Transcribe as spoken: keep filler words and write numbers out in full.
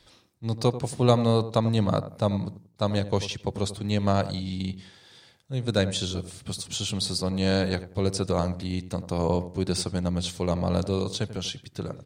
no to po Fulham no, tam nie ma, tam, tam jakości po prostu nie ma i no i wydaje mi się, że po prostu w przyszłym sezonie, jak polecę do Anglii, to, to pójdę sobie na mecz Fulham, ale do Championship i tyle.